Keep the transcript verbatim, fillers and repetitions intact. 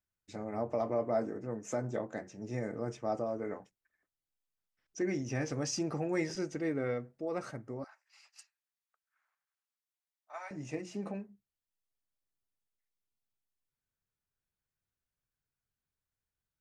生，然后巴拉巴拉巴拉有这种三角感情线，乱七八糟这种。这个以前什么星空卫视之类的播的很多啊，以前星空